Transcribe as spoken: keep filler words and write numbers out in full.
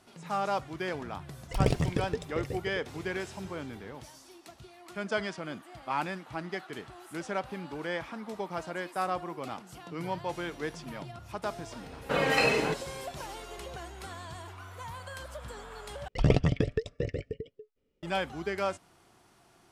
사하라 무대에 올라 사십 분간 열 곡의 무대를 선보였는데요. 현장에서는 많은 관객들이 르세라핌 노래 한국어 가사를 따라 부르거나 응원법을 외치며 화답했습니다. 이날 무대가